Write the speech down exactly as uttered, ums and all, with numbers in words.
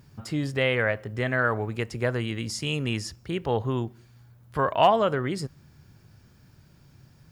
Tuesday or at the dinner or when we get together, you're seeing these people who, for all other reasons,